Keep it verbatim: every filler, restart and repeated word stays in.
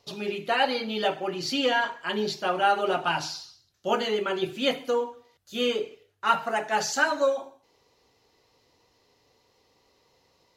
Los militares ni la policía han instaurado la paz. Pone de manifiesto que ha fracasado